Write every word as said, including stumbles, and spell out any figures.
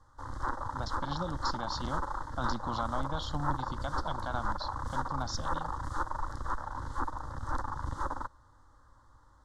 Després de l'oxidació, els icosanoides són modificats encara més, fent una sèrie.